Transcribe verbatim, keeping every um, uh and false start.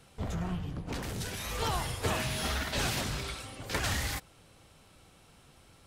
Dragon.